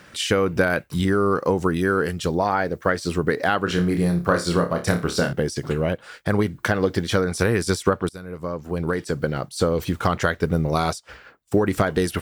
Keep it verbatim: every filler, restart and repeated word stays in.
showed that year over year in July, the prices were average and median prices were up by ten percent basically, right? And we kind of looked at each other and said, hey, is this representative of when rates have been up? So if you've contracted in the last forty-five days before